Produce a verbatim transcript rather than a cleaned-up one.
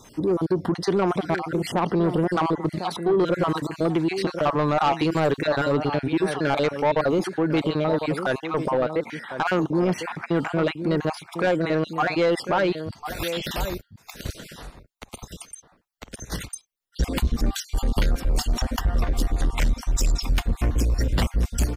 Video வந்து பிடிச்சிருந்தா மட்டும் ஸ்டாப் பண்ணி விட்டுருங்க. நம்மளுக்கு ஸ்கூல் மோட்டிவேஷன் ப்ராப்ளம் அதிகமாக இருக்குது, அதனால வியூஸ் நிறைய போகாது, ஸ்கூல் பேசினால வியூஸ் கண்டிப்பாக போகாது. ஆனால் நீங்கள் ஸ்டாப் பண்ணி விட்டுருங்க, லைக் பண்ணிருங்க, சப்ஸ்கிரைப் பண்ணிருங்க. பாய் பாய்.